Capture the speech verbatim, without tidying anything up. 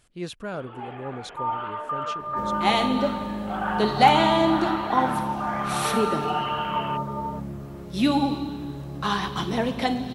He is proud of the enormous quantity of friendship and the land of freedom. You are American.